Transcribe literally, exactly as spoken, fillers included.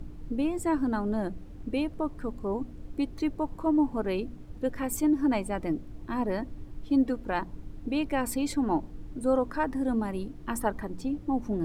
बे जाहोनावनो बे पक्षखौ पितृपक्ष महरै रोखासिन होनाय जादों आरो हिन्दुफ्रा बे गासै समाव जर'खा धोरोमारि आसारखान्थि मावफुङो।